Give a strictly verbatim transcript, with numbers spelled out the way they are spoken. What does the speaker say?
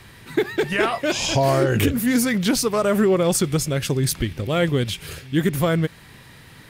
Yep. Hard. Confusing just about everyone else who doesn't actually speak the language. You can find me